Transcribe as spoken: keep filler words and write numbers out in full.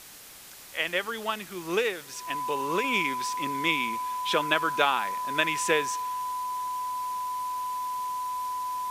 And everyone who lives and believes in me shall never die. And then he says,